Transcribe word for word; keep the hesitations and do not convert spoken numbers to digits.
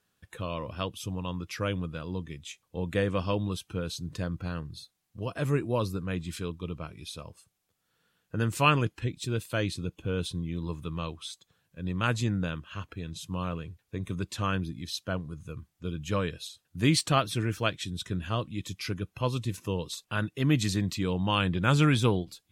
a car or helped someone on the train with their luggage or gave a homeless person ten pounds. Whatever it was that made you feel good about yourself. And then finally picture the face of the person you love the most and imagine them happy and smiling. Think of the times that you've spent with them that are joyous. These types of reflections can help you to trigger positive thoughts and images into your mind, and as a result,